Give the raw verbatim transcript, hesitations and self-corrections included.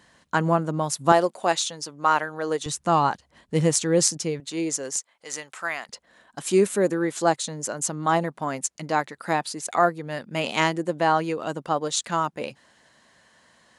on one of the most vital questions of modern religious thought, the historicity of Jesus, is in print. A few further reflections on some minor points in Doctor Crapsey's argument may add to the value of the published copy.